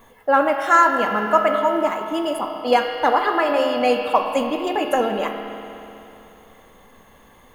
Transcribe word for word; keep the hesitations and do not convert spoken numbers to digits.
แล้วในภาพเนี่ยมันก็เป็นห้องใหญ่ที่มีสองเตียงแต่ว่าทำไมในในของจริงที่พี่ไปเจอเนี่ย